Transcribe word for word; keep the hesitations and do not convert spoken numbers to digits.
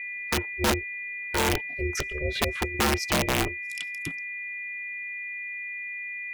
Exclusive from the stadium.